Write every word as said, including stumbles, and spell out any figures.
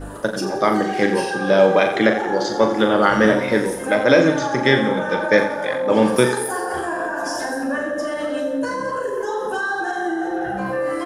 لك المطاعم الحلوة كلها وبأكلك الوصفات اللي أنا بعملها الحلوة كلها، فلازم تفتكرني وأنت بتاكل، يعني ده منطقي.